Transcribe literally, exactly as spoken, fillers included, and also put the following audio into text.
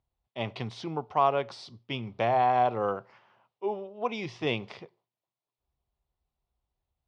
and consumer products being bad, or what do you think?